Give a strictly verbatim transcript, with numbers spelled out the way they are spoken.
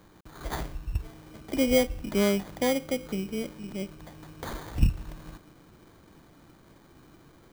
Привет, Джой, только тебе привет.